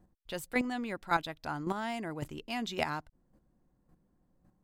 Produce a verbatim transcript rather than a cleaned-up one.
Just bring them your project online or with the Angie app,